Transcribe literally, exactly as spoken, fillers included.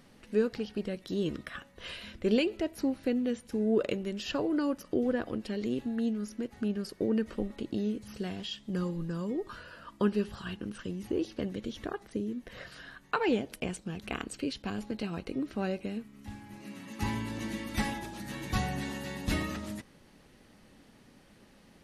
wirklich wieder gehen kann. Den Link dazu findest du in den Shownotes oder unter leben-mit-ohne.de slash no no und wir freuen uns riesig, wenn wir dich dort sehen. Aber jetzt erstmal ganz viel Spaß mit der heutigen Folge.